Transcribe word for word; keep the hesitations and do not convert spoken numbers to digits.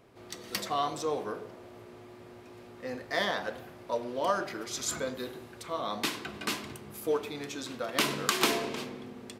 the toms over and add a larger suspended tom, fourteen inches in diameter,